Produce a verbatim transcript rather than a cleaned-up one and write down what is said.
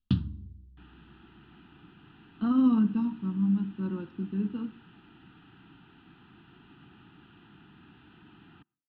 آه تحفة محمد ثروت كنت لسه